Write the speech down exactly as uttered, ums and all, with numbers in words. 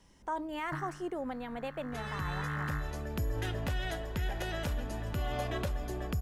ตอนนี้เท่าที่ดูมันยังไม่ได้เป็นเนื้อร้ายอะค่ะ